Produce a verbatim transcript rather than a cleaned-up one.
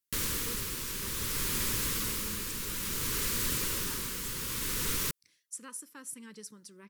So that's the first thing I just want to